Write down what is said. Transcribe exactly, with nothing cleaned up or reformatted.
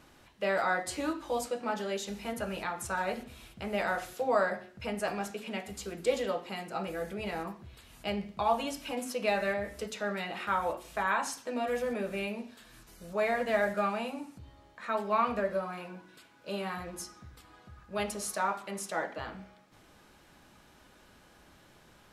There are two pulse width modulation pins on the outside, and there are four pins that must be connected to a digital pins on the Arduino. And all these pins together determine how fast the motors are moving, where they're going, how long they're going, and when to stop and start them.